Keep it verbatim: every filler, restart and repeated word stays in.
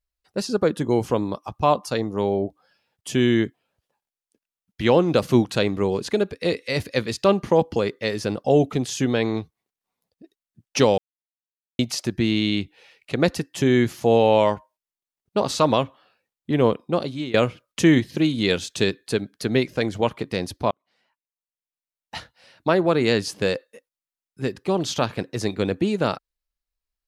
This is about to go from a part-time role to beyond a full-time role. It's going to be, if if it's done properly, it is an all-consuming job. It needs to be committed to for not a summer, you know, not a year, two, three years to to to make things work at Dens Park. My worry is that that Gordon Strachan isn't going to be that.